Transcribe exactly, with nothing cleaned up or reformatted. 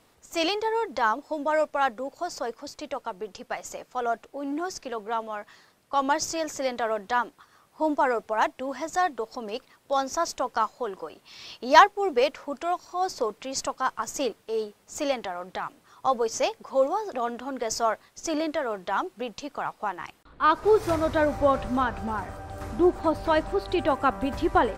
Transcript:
সিলিন্ডাৰৰ দাম সোমবাৰৰ পৰা দুশ ছয়ষষ্ঠি টকা বৃদ্ধি পাইছে ফলত ঊনৈশ কিলোগ্ৰামৰ কমাৰ্চিয়েল সিলিন্ডাৰৰ দাম সোমবাৰৰ পৰা দুই হাজাৰ দশমিক পঞ্চাশ টকা হলগৈ ইয়াৰ পূৰ্বে সোতৰশ চৌত্ৰিশ টকা আছিল এই সিলিন্ডাৰৰ দাম অৱশ্যে ঘৰুৱা ৰন্ধন গেছৰ সিলিন্ডাৰৰ দাম বৃদ্ধি কৰা হোৱা নাই আকু জনতাৰ ওপৰত মাত মাৰ দুশ ছয়ষষ্ঠি টকা বৃদ্ধি পালে